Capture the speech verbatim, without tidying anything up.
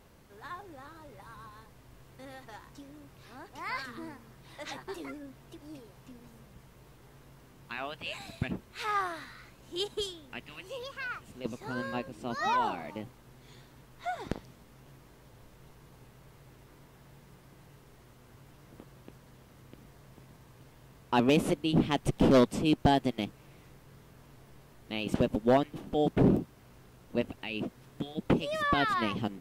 La la la. Do. Huh? Do. Do. Do. I'll do it. I do it. Slip upon Microsoft Word. I recently had to kill two birds in a with one four with a four pigs burgeoning hunt.